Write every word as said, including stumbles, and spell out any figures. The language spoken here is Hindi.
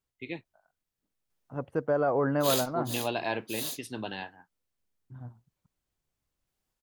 ठीक है। सबसे पहला उड़ने वाला ना। उड़ने वाला एरोप्लेन किसने बनाया था? हाँ,